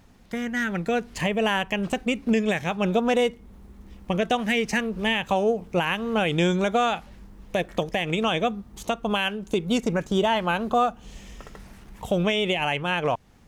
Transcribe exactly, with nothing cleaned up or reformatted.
แก้หน้ามันก็ใช้เวลากันสักนิดนึงแหละครับมันก็ไม่ได้มันก็ต้องให้ช่างหน้าเขาล้างหน่อยนึงแล้วก็แต่ตกแต่งนิดหน่อยก็สักประมาณ สิบถึงยี่สิบ นาทีได้มั้งก็คงไม่ได้อะไรมากหรอก